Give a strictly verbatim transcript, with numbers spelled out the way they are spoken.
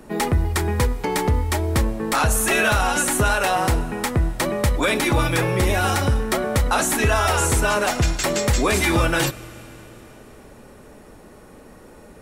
Hasira hasara, wengi wameumia. Hasira hasara, wengi wana